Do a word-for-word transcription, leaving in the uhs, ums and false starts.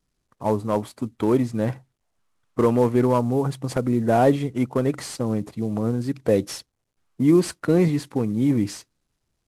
aos novos tutores, né? Promover o amor, responsabilidade e conexão entre humanos e pets. E os cães disponíveis